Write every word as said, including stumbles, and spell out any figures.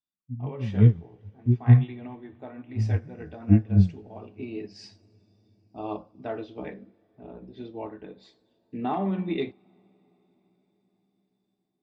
our shell code. And finally, you know, we've currently set the return address to all A's. Uh, that is why uh, this is what it is. Now, when we